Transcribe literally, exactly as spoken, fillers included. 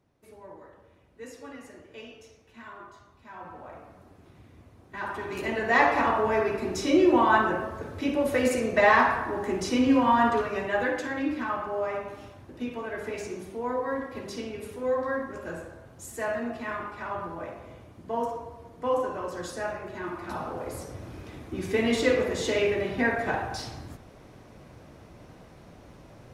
Forward. This one is an eight count cowboy. After the end of that cowboy, we continue on. The, the people facing back will continue on doing another turning cowboy. The people that are facing forward continue forward with a seven count cowboy. Both, both of those are seven count cowboys. You finish it with a shave and a haircut.